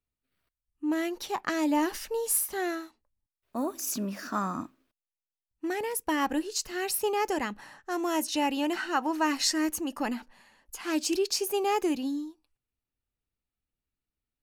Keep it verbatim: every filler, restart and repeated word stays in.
من که علف نیستم. عذر میخوام. من از ببرا هیچ ترسی ندارم، اما از جریان هوا وحشت میکنم. تجری چیزی ندارین؟